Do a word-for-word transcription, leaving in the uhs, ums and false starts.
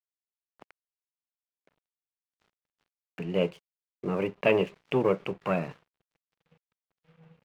Блять, мавританец дура тупая.